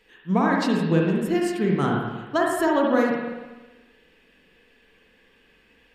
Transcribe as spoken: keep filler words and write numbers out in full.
March is Women's History Month. Let's celebrate